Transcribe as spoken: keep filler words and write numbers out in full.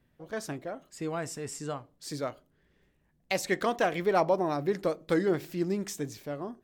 À peu près cinq heures? C'est, ouais, c'est six heures. six heures. Est-ce que quand t'es arrivé là-bas dans la ville, t'as, t'as eu un feeling que c'était différent?